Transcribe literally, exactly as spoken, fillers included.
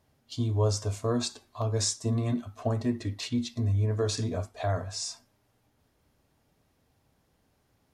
He was the first Augustinian appointed to teach in the University of Paris.